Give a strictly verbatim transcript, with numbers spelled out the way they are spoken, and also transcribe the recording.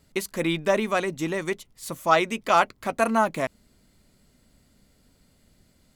ਇਸ ਖ਼ਰੀਦਦਾਰੀ ਵਾਲੇ ਜ਼ਿਲ੍ਹੇ ਵਿੱਚ ਸਫ਼ਾਈ ਦੀ ਘਾਟ ਖ਼ਤਰਨਾਕ ਹੈ।